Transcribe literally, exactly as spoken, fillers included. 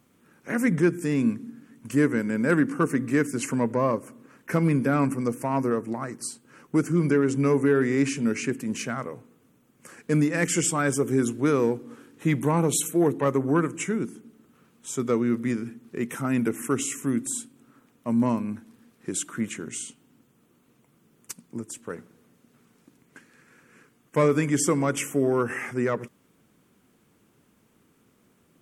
Every good thing given and every perfect gift is from above, coming down from the Father of lights, with whom there is no variation or shifting shadow. In the exercise of his will, he brought us forth by the word of truth, so that we would be a kind of first fruits among his creatures. Let's pray. Father, thank you so much for the opportunity